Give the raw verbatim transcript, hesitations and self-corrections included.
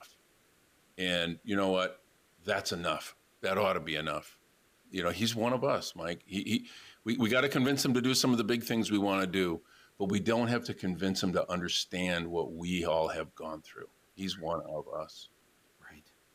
And you know what? That's enough. That ought to be enough. You know, he's one of us, Mike. He, he we, we got to convince him to do some of the big things we want to do, but we don't have to convince him to understand what we all have gone through. He's one of us.